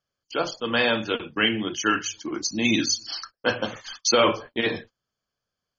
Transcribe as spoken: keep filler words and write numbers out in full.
just the man to bring the church to its knees. So it,